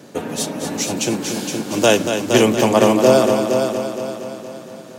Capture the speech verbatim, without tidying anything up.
Ошон үчүн мындай бир өңктөн караганда